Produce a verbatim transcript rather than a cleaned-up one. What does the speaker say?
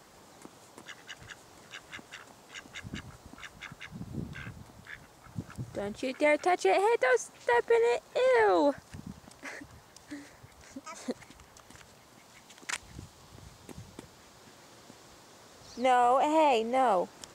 Don't you dare touch it. Hey, don't step in it. Ew. No, hey, no.